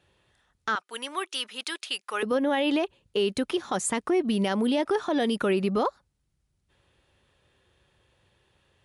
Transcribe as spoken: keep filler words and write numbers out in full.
আপুনি মোৰ টিভিটো ঠিক কৰিব নোৱাৰিলে এইটো কি সঁচাকৈ বিনামূলীয়াকৈ সলনি কৰি দিব?